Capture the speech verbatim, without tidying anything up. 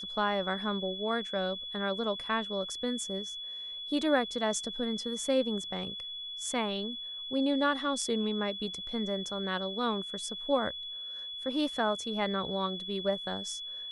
supply of our humble wardrobe and our little casual expenses, he directed us to put into the savings bank, saying we knew not how soon we might be dependent on that alone for support, for he felt he had not long to be with us,